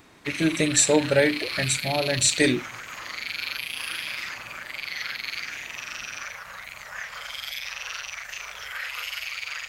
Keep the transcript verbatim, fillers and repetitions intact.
Little thing so bright and small and still.